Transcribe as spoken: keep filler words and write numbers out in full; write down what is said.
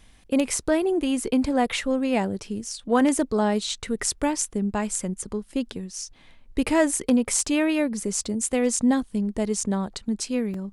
In explaining these intellectual realities, one is obliged to express them by sensible figures, because in exterior existence there is nothing that is not material.